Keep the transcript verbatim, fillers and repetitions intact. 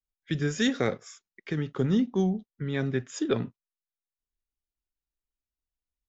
Vi deziras, ke mi konigu mian decidon?